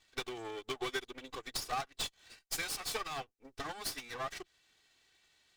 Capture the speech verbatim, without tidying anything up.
do, do goleiro do Milinkovic-Savic, sensacional. Então, assim, eu acho